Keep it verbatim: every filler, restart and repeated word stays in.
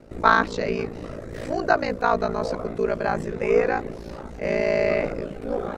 parte aí fundamental da nossa cultura brasileira. É,